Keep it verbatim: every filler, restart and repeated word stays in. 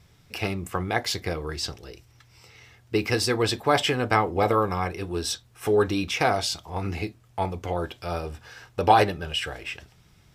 came from Mexico recently, because there was a question about whether or not it was four D chess on the on the part of the Biden administration.